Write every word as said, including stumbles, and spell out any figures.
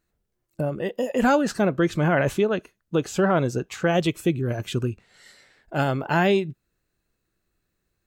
Um, it, it always kind of breaks my heart. I feel like like Sirhan is a tragic figure, actually. Um, I